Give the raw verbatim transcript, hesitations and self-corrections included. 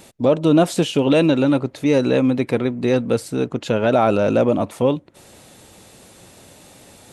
برضو نفس الشغلانة اللي انا كنت فيها اللي هي ميديكال ريب ديت، بس كنت شغال على لبن اطفال.